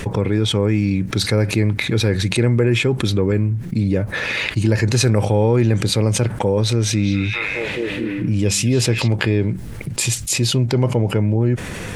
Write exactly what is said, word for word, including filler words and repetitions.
corridos hoy, pues cada quien, o sea, si quieren ver el show, pues lo ven y ya. Y la gente se enojó y le empezó a lanzar cosas y, y así, o sea, como que sí, sí es un tema como que muy